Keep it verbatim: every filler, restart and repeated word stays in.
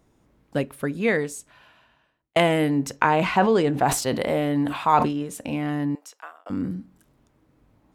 like for years. And I heavily invested in hobbies and um,